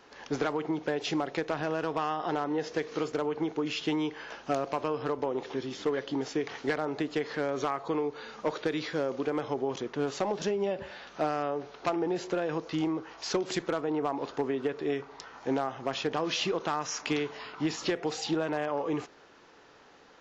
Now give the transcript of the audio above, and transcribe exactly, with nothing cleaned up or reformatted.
zdravotní péči Markéta Hellerová a náměstek pro zdravotní pojištění Pavel Hroboň, kteří jsou jakýmisi garanty těch zákonů, o kterých budeme hovořit. Samozřejmě pan ministr a jeho tým jsou připraveni vám odpovědět i na vaše další otázky, jistě posílené o informace.